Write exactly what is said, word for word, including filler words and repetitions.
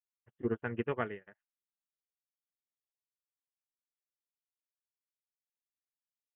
Jurusan gitu kali ya?